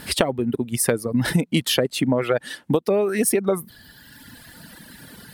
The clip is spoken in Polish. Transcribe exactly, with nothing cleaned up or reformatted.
chciałbym drugi sezon i trzeci może, bo to jest jedna z